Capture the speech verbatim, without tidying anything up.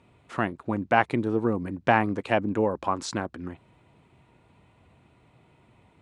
Frank went back into the room and banged the cabin door upon Snap and me.